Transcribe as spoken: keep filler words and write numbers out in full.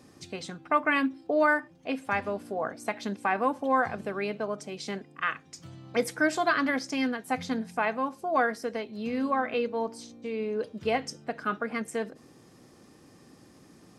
Education Program or a five oh four, Section five oh four of the Rehabilitation Act. It's crucial to understand that Section five oh four so that you are able to get the comprehensive